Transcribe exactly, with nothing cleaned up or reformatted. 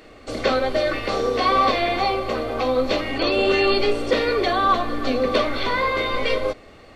One of them things, all you need is to know you don't have it.